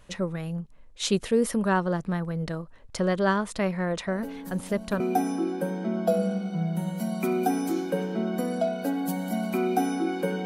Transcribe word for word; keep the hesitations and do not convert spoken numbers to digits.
her ring. She threw some gravel at my window, till at last I heard her and slipped on.